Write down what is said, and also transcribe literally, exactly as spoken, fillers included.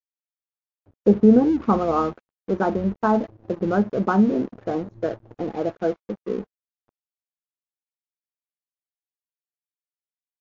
The human homologue was identified as the most abundant transcript in adipose tissue.